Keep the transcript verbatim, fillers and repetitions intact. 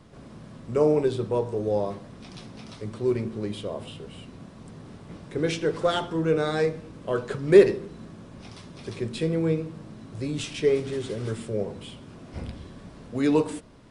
No one is above the law, including police officers. Commissioner Clapprood and I are committed to continuing these changes and reforms. We look